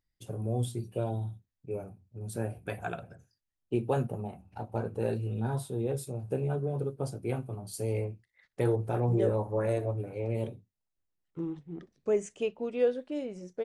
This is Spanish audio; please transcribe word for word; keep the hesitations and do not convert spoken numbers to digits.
escuchar música y bueno, uno se despeja la verdad. Y cuéntame, aparte del gimnasio y eso, ¿has tenido algún otro pasatiempo? No sé, ¿te gustan los No. videojuegos, leer? Ujú. Pues qué curioso que dices